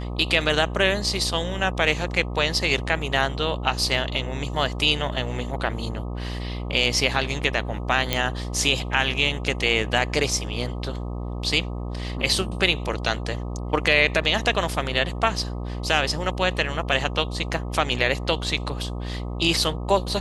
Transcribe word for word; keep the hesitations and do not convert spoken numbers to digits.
y que en verdad prueben si son una pareja que pueden seguir caminando hacia en un mismo destino, en un mismo camino. Eh, si es alguien que te acompaña, si es alguien que te da crecimiento, ¿sí? Es súper importante, porque también hasta con los familiares pasa. O sea, a veces uno puede tener una pareja tóxica, familiares tóxicos, y son cosas